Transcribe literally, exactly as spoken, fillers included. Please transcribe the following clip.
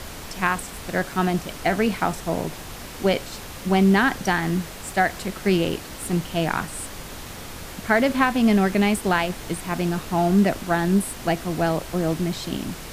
tasks that are common to every household, which, when not done, start to create some chaos. Part of having an organized life is having a home that runs like a well-oiled machine.